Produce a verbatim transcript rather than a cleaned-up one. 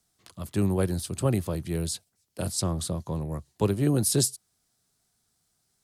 of doing weddings for twenty-five years, that song's not going to work. But if you insist